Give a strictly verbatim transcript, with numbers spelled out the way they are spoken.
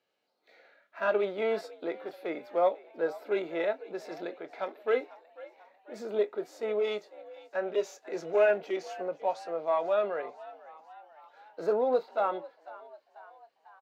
How do we use liquid feeds? Well, there's three here. This is liquid comfrey, this is liquid seaweed, and this is worm juice from the bottom of our wormery. As a rule of thumb,